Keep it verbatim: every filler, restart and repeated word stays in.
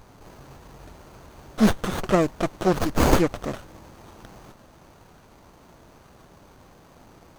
Пусть пускают, так портит сектор.